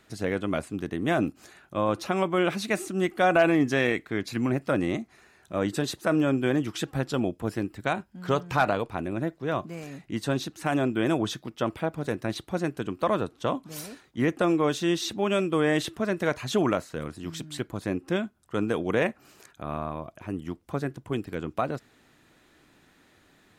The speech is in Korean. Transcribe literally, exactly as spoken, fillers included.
제가 좀 말씀드리면 어, 창업을 하시겠습니까? 라는 이제 그 질문을 했더니 어, 이천십삼 년도에는 육십팔 점 오 퍼센트가 그렇다라고 음. 반응을 했고요. 네. 이천십사 년도에는 오십구 점 팔 퍼센트, 한 십 퍼센트 좀 떨어졌죠. 네. 이랬던 것이 십오 년도에 십 퍼센트가 다시 올랐어요. 그래서 육십칠 퍼센트, 음. 그런데 올해 어, 한 육 퍼센트 포인트가 좀 빠졌어요.